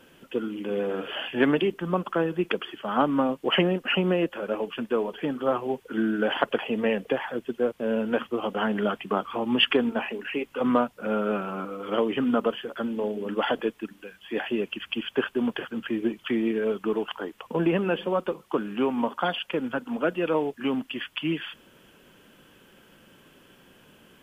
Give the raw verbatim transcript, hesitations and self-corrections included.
جمالية المنطقة هذيك بصفة عامة وحمايتها. راهو باش نبداو واضحين، راهو حتى الحماية نتاعها ناخذوها بعين الاعتبار. راهو مش كان ناحية الحيط، أما راهو يهمنا برشا أنه الوحدات السياحية كيف كيف تخدم وتخدم في في ظروف طيبة. واللي يهمنا الشواطئ كل يوم ما قاش كان هدم غادي، راهو اليوم كيف كيف